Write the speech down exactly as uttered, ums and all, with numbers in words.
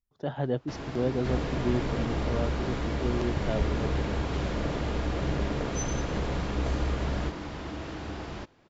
هدفی است که باید ازتون دور کنیم و تمرکزتون رو روی تغییرات بذارید.